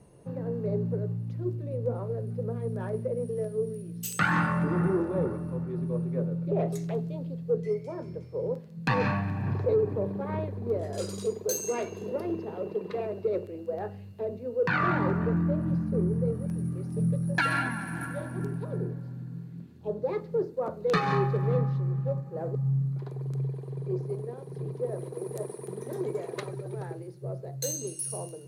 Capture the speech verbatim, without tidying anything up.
Young men for a totally wrong and, to my mind, very low reason. Will you do away with pop music altogether? Yes, I think it would be wonderful. So for five years it was right, right out and banned everywhere, and you would find that very soon they wouldn't listen because they, they wouldn't have it. And that was what led me to mention Hitler. This in Nazi Germany, that nowhere on the wireless was the only common